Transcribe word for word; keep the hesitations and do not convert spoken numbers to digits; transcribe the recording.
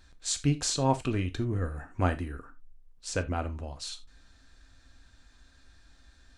"Speak softly to her, my dear," said Madame Voss.